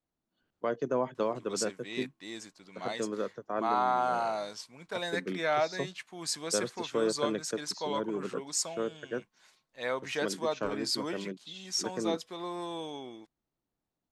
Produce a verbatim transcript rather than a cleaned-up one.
وبعد كده واحدة Quando واحدة você بدأت vê أكتب E T s e tudo لحد mais. ما بدأت أتعلم آه، Mas muita lenda é أكتب criada e, القصة tipo, se você درست for ver شوية os فن OVNIs que كتابة eles colocam السيناريو no وبدأت jogo são شوية حاجات é, بس ما objetos أكدبش عليك voadores ما hoje كملتش que são لكن usados pelo